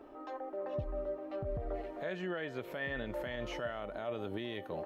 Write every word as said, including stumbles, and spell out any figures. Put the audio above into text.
As you raise the fan and fan shroud out of the vehicle,